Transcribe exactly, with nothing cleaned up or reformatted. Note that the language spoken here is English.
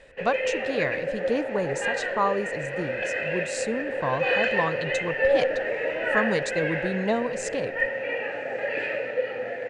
But Tregear, if he gave way to such follies as these, would soon fall headlong into a pit from which there would be no escape.